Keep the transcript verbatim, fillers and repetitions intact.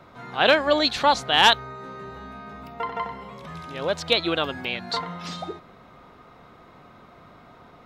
I don't really trust that. Yeah, let's get you another mint.